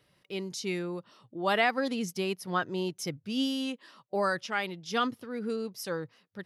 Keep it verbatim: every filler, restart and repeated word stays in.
into whatever these dates want me to be, or trying to jump through hoops or